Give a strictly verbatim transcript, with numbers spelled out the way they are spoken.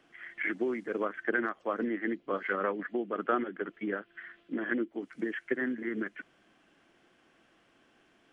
ji bo derbaskerina xwarinê hinek bajara û ji bo berdana girtiya me hinek û bêşkirin lê me